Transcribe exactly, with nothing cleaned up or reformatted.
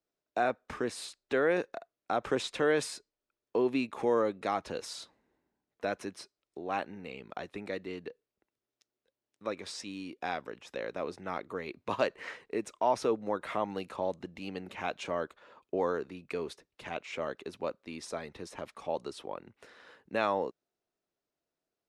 Apristeris, Apristeris ovicorrugatus. That's its Latin name. I think I did like a C average there. That was not great, but it's also more commonly called the demon cat shark or the ghost cat shark is what the scientists have called this one. Now,